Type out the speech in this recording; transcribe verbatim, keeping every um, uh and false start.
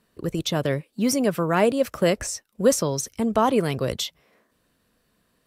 with each other using a variety of clicks, whistles, and body language.